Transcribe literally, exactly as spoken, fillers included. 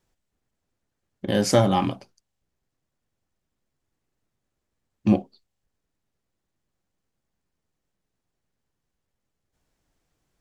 آه، سهل عامة. م-